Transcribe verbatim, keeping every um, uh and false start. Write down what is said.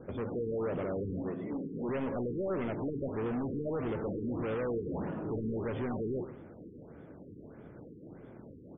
Eso fue deuda para adelante. Digamos, a los dos en la plata quedó muy claro que los compromisos de deuda de comunicación anterior